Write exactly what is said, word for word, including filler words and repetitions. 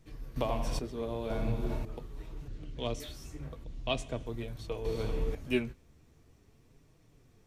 bounces as well, and last last couple games, so I didn't